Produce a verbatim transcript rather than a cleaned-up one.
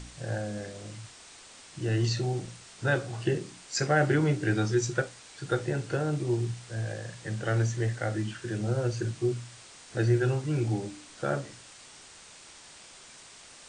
É, e é isso, né? Porque você vai abrir uma empresa, às vezes você está você tá tentando é, entrar nesse mercado aí de freelancer e tudo, mas ainda não vingou, sabe?